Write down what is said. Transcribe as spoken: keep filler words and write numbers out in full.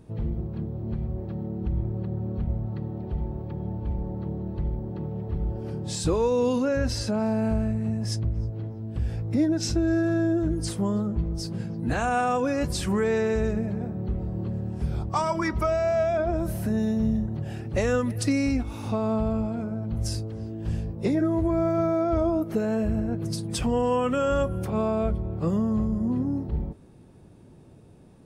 Soulless eyes, innocence once, now it's rare. Are we birthing empty hearts in a world that's torn apart? Oh.